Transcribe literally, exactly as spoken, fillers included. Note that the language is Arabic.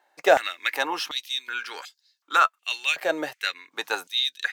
الكهنة ما كانوش ميتين من الجوع، لا، الله كان مهتم بتسديد